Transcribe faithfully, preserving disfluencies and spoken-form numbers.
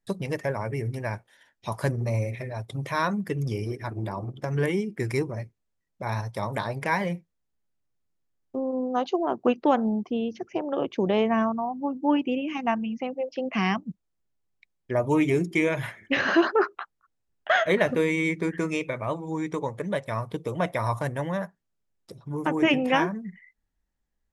xuất những cái thể loại ví dụ như là hoạt hình nè, hay là trinh thám, kinh dị, hành động, tâm lý, kiểu kiểu vậy. Bà chọn đại một cái đi. Ừ, nói chung là cuối tuần thì chắc xem đội chủ đề nào nó vui vui tí đi, hay là mình xem phim trinh thám. Là vui dữ chưa? Ý là tôi tôi tôi nghe bà bảo vui, tôi còn tính bà chọn, tôi tưởng bà chọn hoạt hình không á. Vui Hoạt vui trinh hình á? thám.